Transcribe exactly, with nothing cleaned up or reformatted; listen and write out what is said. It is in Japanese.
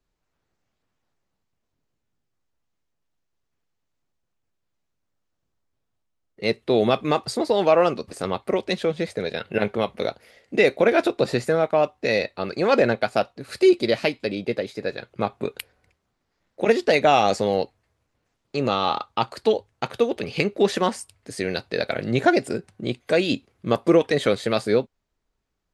えっと、ま、ま、そもそもバロラントってさ、マップローテンションシステムじゃん。ランクマップが。で、これがちょっとシステムが変わって、あの、今までなんかさ、不定期で入ったり出たりしてたじゃん。マップ。これ自体が、その、今、アクト、アクトごとに変更しますってするようになって、だからにかげつにいっかいマップローテンションしますよ